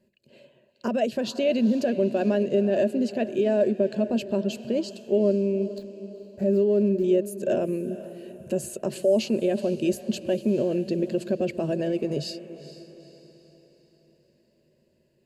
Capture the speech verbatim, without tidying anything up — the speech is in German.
Aber ich verstehe den Hintergrund, weil man in der Öffentlichkeit eher über Körpersprache spricht und Personen, die jetzt ähm, das Erforschen, eher von Gesten sprechen und den Begriff Körpersprache in der Regel nicht.